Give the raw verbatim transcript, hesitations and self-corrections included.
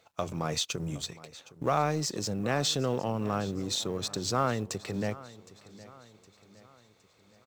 of Maestro Music. RISE is a national online resource designed to connect